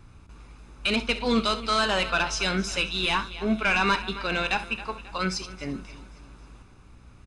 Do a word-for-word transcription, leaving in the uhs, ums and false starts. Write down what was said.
En este punto, toda la decoración seguía un programa iconográfico consistente.